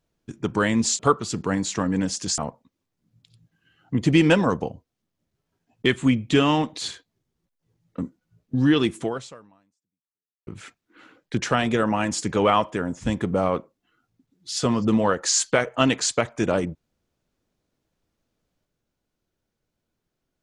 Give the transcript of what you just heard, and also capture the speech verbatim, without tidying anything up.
The brain's purpose of brainstorming is to out. I mean, to be memorable. If we don't really force our minds to try and get our minds to go out there and think about some of the more expect, unexpected ideas,